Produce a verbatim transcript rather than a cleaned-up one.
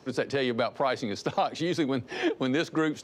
that tell you about pricing of stocks. Usually when, when this group